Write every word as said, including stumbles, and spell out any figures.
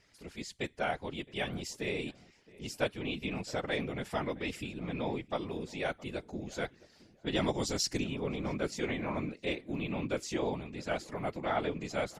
spettacoli e piagnistei. Gli Stati Uniti non si arrendono e fanno bei film, noi pallosi atti d'accusa. Vediamo cosa scrivono. Inondazione è un'inondazione, un disastro naturale, un disastro